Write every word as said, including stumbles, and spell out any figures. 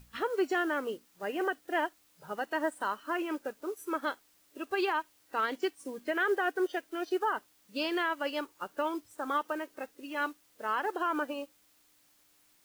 अहं विजानामि, वयमत्र भवतः साहाय्यं कर्तुं स्मः। कृपया काञ्चित् सूचनां दातुं शक्नोषि वा, येन वयम् अकौण्ट् समापन प्रक्रियां प्रारभामहे?